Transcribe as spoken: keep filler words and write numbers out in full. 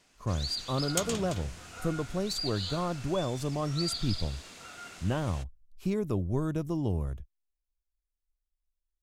Christ on another level from the place where God dwells among His people. Now, hear the word of the Lord.